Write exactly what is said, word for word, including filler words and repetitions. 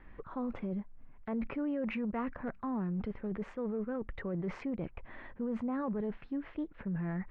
halted, and Kuyo drew back her arm to throw the silver rope toward the Sudic, who was now but a few feet from her,